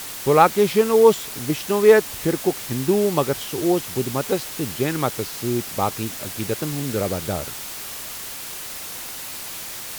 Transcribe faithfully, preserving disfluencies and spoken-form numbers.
پُلاکیشن اوس وشنویت فرقُک ہندو مگر سُہ اوس بدھ متس تہٕ جین متس سۭتۍ باقی عقیدتن ہُنٛد روادار۔